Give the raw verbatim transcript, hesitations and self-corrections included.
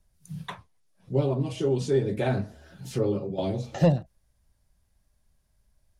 Well, I'm not sure we'll see it again for a little while.